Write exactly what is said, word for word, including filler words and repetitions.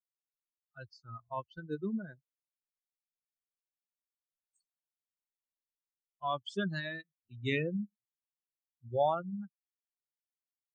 अच्छा, ऑप्शन दे दूं मैं? ऑप्शन है येन, वॉन,